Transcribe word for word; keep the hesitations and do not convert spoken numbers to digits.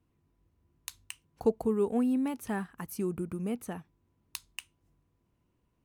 kòkòrò oyin mẹ́ta àti òdòdó mẹ́ta